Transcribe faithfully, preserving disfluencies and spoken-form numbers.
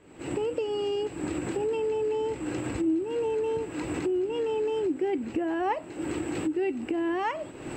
Good girl. Good girl.